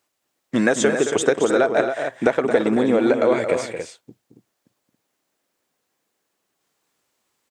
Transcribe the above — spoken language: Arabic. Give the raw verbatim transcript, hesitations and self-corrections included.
الناس شافت البوستات ولا لا، دخلوا كلموني ولا لا، وهكذا.